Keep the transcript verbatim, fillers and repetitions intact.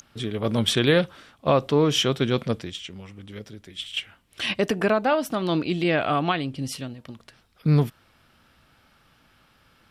или в одном селе, а то счет идет на тысячи, может быть, две-три тысячи. Это города в основном или маленькие населенные пункты? Ну,